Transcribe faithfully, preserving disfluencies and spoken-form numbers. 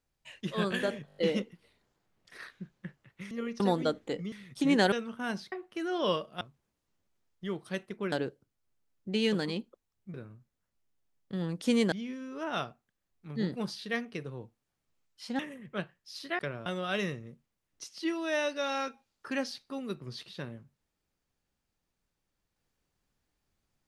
いや、うん、だって。みのりちゃんもんだって。気になる。の話だけど、あ、よう帰ってこれる。理由何？うん、気になる。理由は、まあ、僕も知らんけど、うん、知らん、まあ、知らんから、あの、あれだよね。父親がクラシック音楽の指揮者なのよ。